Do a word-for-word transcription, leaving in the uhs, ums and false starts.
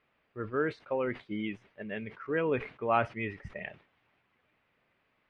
Reverse color keys and an acrylic glass music stand.